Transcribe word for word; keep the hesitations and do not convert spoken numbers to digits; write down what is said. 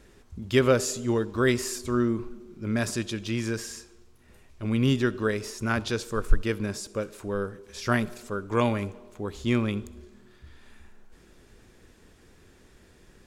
Give us your grace through the message of Jesus. And we need your grace, not just for forgiveness, but for strength, for growing, for healing.